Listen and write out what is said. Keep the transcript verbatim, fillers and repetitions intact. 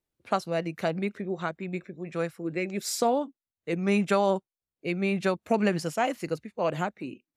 platform that they can make people happy, make people joyful, then you've solved a major, a major problem in society because people are unhappy.